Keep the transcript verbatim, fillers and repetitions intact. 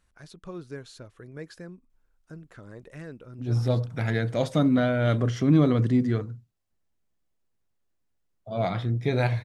I suppose their suffering makes them unkind and unjust. بالظبط، ده حقيقة. انت اصلا آه، برشلوني ولا مدريدي ولا؟ اه، عشان كده.